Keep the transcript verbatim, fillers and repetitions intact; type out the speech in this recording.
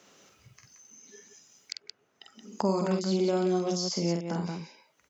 город зеленого цвета